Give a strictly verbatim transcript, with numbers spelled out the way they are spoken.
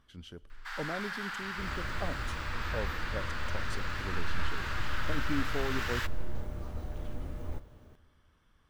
relationship or managing to even get out of that toxic relationship. Thank you for your voice.